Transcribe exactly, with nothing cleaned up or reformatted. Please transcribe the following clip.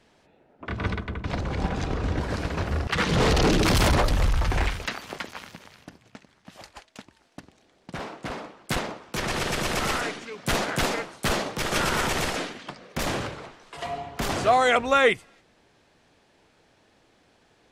Sorry I'm late.